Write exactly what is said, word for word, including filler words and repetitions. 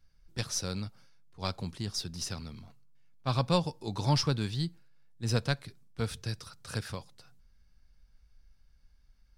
personne pour accomplir ce discernement. Par rapport au grand choix de vie, les attaques peuvent être très fortes.